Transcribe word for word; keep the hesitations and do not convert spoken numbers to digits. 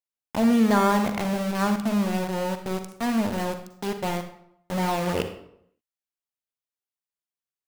I may nod, and the mountain mole will turn away to see that, and I'll wait.